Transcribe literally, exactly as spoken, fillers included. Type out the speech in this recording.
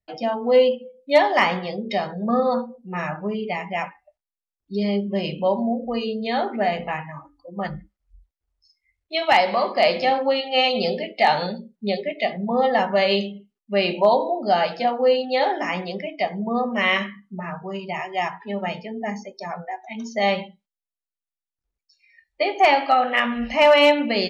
cho Quy nhớ lại những trận mưa mà Quy đã gặp. Dê vì bố muốn Quy nhớ về bà nội của mình. Như vậy bố kể cho Quy nghe những cái trận, những cái trận mưa là vì Vì bố muốn gợi cho Quy nhớ lại những cái trận mưa mà mà Quy đã gặp. Như vậy chúng ta sẽ chọn đáp án C. Tiếp theo câu năm. Theo em vì